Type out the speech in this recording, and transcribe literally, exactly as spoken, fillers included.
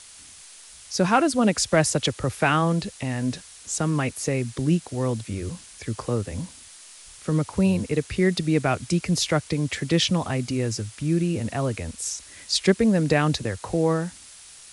So how does one express such a profound and, some might say, bleak worldview through clothing? For McQueen, it appeared to be about deconstructing traditional ideas of beauty and elegance, stripping them down to their core,